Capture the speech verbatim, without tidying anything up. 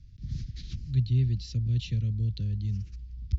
к девять собачья работа один